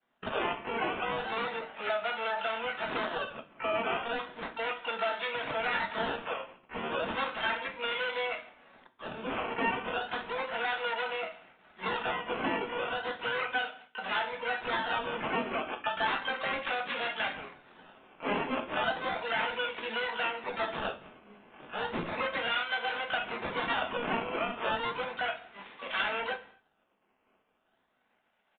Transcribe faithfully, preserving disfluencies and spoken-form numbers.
लगभग लॉकडाउन में फंसे हो तो अब आप लोग स्पोर्ट्स गुलबर्गी में सोलह अठारह और धार्मिक मेले में लगभग दो हजार लोगों ने को तोड़कर धार्मिक रथ यात्रा में बात करते हैं चौथी घटना की उड़ाई गई थी लॉकडाउन की पत्थर के रामनगर में तब्दीली के साथ आयोजन